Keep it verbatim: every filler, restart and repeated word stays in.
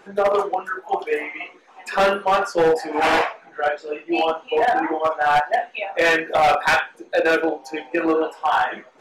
Another wonderful baby, ten months old, so we want to congratulate you on both of you on that, and uh, have been able to get a little time